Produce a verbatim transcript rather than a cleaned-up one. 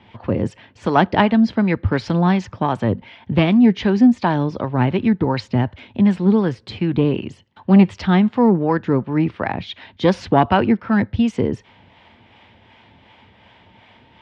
quiz, select items from your personalized closet, then your chosen styles arrive at your doorstep in as little as two days. When it's time for a wardrobe refresh, just swap out your current pieces,